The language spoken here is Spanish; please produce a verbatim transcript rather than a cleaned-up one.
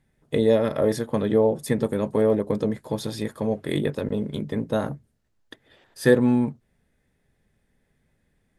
Ella a veces cuando yo siento que no puedo le cuento mis cosas y es como que ella también intenta ser, mm,